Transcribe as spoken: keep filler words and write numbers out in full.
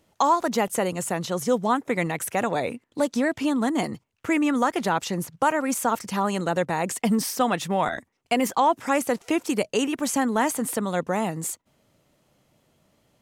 All the jet-setting essentials you'll want for your next getaway, like European linen, premium luggage options, buttery soft Italian leather bags, and so much more. And is all priced at fifty to eighty percent less than similar brands.